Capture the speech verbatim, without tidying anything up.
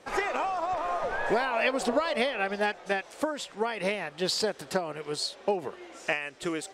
Well, it was the right hand. I mean, that, that first right hand just set the tone. It was over. And to his